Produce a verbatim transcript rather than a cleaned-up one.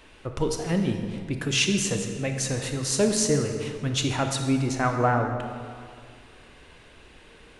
but puts any because she says it makes her feel so silly when she had to read it out loud.